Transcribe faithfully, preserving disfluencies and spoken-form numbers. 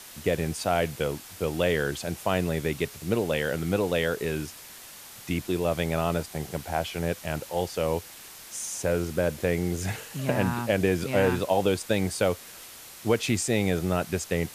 get inside the, the layers, and finally they get to the middle layer, and the middle layer is deeply loving and honest and compassionate, and also says bad things, yeah. and and is, yeah. is all those things. So what she's seeing is not disdain